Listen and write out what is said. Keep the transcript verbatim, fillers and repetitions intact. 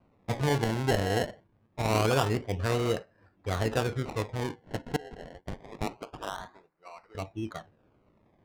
โทษผมเดี๋ยวอ่าระหว่างนี้ผมให้เดี๋ยวให้เจ้าหน้าที่เช็คให้ล็อกกี้ก่อน